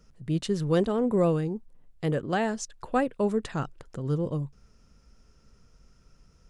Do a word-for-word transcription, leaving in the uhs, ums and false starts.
The beeches went on growing, and at last quite overtopped the little oak.